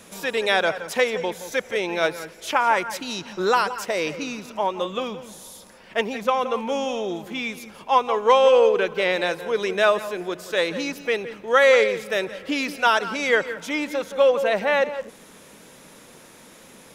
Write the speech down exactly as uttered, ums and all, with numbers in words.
sitting at a table sipping a chai tea latte. He's on the loose, and he's on the move. He's on the road again, as Willie Nelson would say. He's been raised, and he's not here. Jesus goes ahead.